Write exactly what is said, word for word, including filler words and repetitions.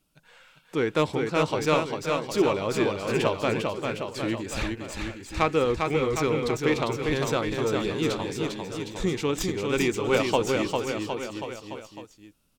对，但红磡好像好像据我了解，很少办少办少体育比赛，它的功能性就非常偏向一个演艺场所。听你说企鹅的例子，我也好奇好奇好奇好奇。